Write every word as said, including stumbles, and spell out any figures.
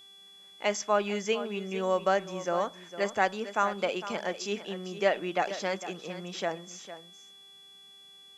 As for using renewable diesel, the study found that it can achieve immediate reductions in emissions